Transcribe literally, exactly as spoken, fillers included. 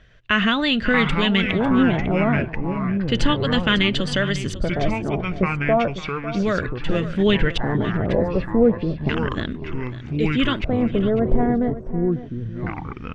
I highly encourage women or men alike to talk with a financial services professional to start work to avoid retirement hurdles before you encounter them. If you don't plan for your retirement,